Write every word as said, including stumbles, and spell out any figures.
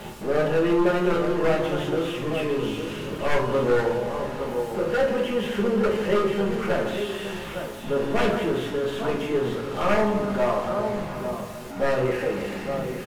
not having mind on unrighteousness which is of the law, but that which is through the faith of Christ, the righteousness which is of God by faith.